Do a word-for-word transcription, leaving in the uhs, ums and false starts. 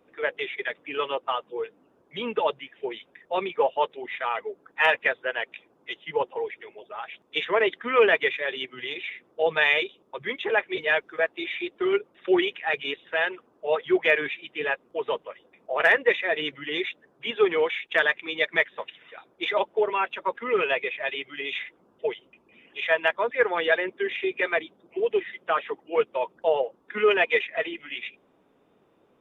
követésének pillanatától mind addig folyik, amíg a hatóságok elkezdenek egy hivatalos nyomozást. És van egy különleges elévülés, amely a bűncselekmény elkövetésétől folyik egészen a jogerős ítélet hozatalig. A rendes elévülést bizonyos cselekmények megszakítják, és akkor már csak a különleges elévülés folyik. És ennek azért van jelentősége, mert itt módosítások voltak a különleges elévülési